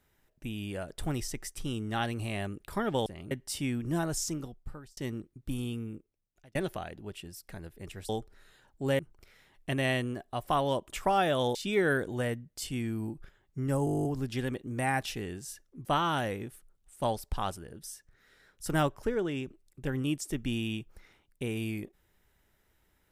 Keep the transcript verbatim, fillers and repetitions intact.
the uh, twenty sixteen Nottingham Carnival thing led to not a single person being identified, which is kind of interesting. Led, and then a follow-up trial this year led to no legitimate matches, five false positives. So now clearly there needs to be a